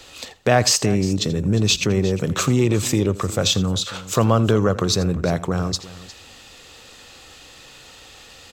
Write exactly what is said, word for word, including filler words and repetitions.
Backstage and administrative and creative theater professionals from underrepresented backgrounds